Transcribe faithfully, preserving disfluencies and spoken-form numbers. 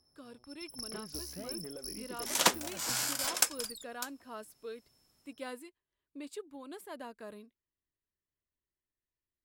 کارپوریٹ منافس منٛز گراوٹ چھ مےٚ اضطراب پٲدٕ کران، خاص پٲٹھۍ تکیاز مےٚ چھ بونس ادا کرٕنۍ۔